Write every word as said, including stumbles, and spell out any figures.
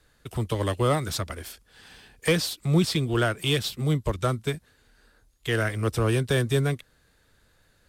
junto con la cueva, desaparece. Es muy singular y es muy importante que la, nuestros oyentes entiendan